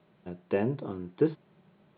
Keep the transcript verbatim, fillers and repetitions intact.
a dent on this